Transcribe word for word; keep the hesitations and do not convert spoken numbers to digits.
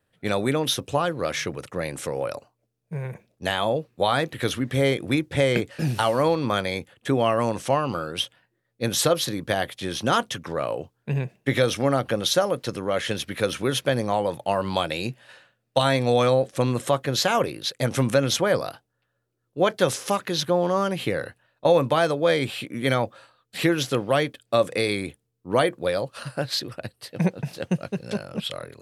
You know, we don't supply Russia with grain for oil. Mm. Now, why? Because we pay we pay our own money to our own farmers in subsidy packages not to grow, mm-hmm. because we're not going to sell it to the Russians because we're spending all of our money buying oil from the fucking Saudis and from Venezuela. What the fuck is going on here? Oh, and by the way, you know, here's the right of a right whale. See what I do? No, I'm sorry,